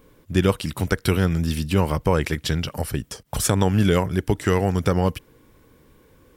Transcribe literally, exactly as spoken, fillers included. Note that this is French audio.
dès lors qu'il contacterait un individu en rapport avec l'exchange en faillite. Concernant Miller, les procureurs ont notamment appuyé